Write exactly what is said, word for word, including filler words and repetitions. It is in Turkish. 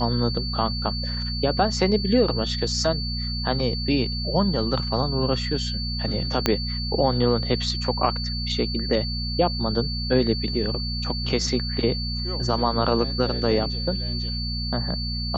Anladım kankam. Ya ben seni biliyorum açıkçası. Sen hani bir on yıldır falan uğraşıyorsun. Hı Hani hı. tabii bu on yılın hepsi çok aktif bir şekilde yapmadın. Öyle biliyorum. Çok Hı hı. kesikli Yok zaman yok. E- aralıklarında eğlence yaptın. eğlence. Hı hı.